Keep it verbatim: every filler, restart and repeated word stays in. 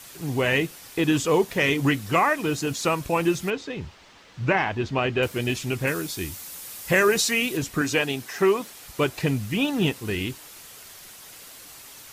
way, it is okay regardless if some point is missing. That is my definition of heresy. Heresy is presenting truth, but conveniently